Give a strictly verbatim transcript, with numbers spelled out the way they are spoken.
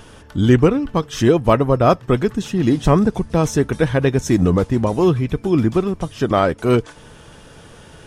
liberal පක්ෂය වඩ වඩාත් ප්‍රගතිශීලී ඡන්ද කොට්ටාසයකට හැඩගැසී නොමැති බව හිටපු ලිබරල් පක්ෂ නායක